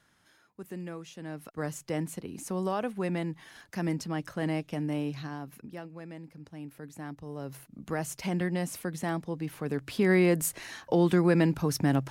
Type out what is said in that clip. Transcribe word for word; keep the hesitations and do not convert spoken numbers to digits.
with the notion of breast density. So a lot of women come into my clinic and they have, young women complain, for example, of breast tenderness, for example, before their periods. Older women, postmenopausal